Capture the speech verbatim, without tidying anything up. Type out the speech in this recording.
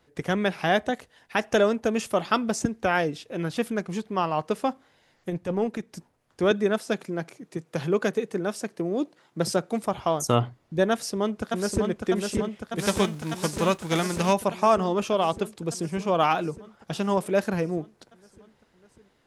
تكمل حياتك حتى لو انت مش فرحان بس انت عايش. انا شايف انك مشيت مع العاطفة انت ممكن ت- تودي نفسك انك تتهلكة، تقتل نفسك، تموت، بس هتكون فرحان. صح. ده نفس منطق الناس اللي بتمشي بتاخد مخدرات وكلام من ده. هو فرحان، هو مش ورا عاطفته بس مش مش ورا عقله، عشان هو في الاخر هيموت.